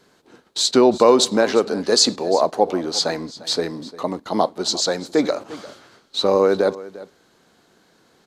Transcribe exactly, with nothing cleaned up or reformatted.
Still, both measured in decibel are probably the same, same come, come up with the same figure. So that